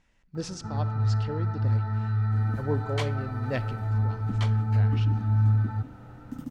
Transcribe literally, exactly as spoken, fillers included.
Missus Boffin has carried the day, and we're going in neck and crop fashion.